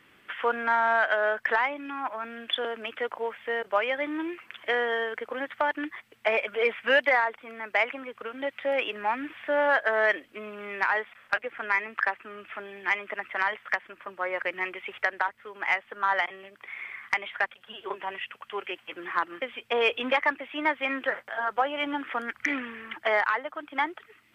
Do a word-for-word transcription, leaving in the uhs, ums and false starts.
von äh, kleinen und äh, mittelgroßen Bäuerinnen äh, gegründet worden. Äh, es wurde als in Belgien gegründet, in Mons, äh, in, als Folge von einem Treffen, von einem internationalen Treffen von Bäuerinnen, die sich dann dazu zum ersten Mal ein, eine Strategie und eine Struktur gegeben haben. Äh, in der Campesina sind äh, Bäuerinnen von äh, allen Kontinenten.